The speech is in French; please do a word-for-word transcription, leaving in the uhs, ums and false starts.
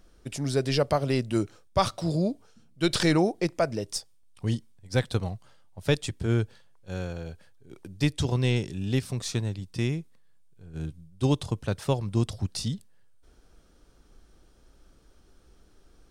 que tu nous as déjà parlé de Parcourou, de Trello et de Padlet. Oui, exactement. En fait, tu peux euh, détourner les fonctionnalités euh, d'autres plateformes, d'autres outils.